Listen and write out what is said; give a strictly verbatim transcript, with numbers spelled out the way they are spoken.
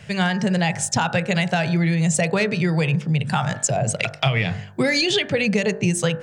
Moving on to the next topic, and I thought you were doing a segue, but you were waiting for me to comment. So I was like, oh yeah. We're usually pretty good at these like